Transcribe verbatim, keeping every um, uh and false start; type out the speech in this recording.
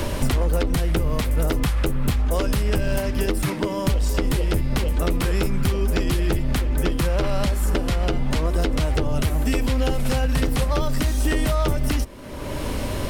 طاقت نیافتم عالیه اگه تو باشی من به این دودی دیگه اصلا عادت ندارم دیوونم کردی تو آخه چی آتیش